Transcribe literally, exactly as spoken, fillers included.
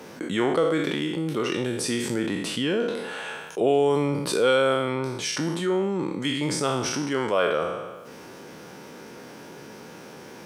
Yoga betrieben, du hast intensiv meditiert. Und ähm, Studium, wie ging es nach dem Studium weiter?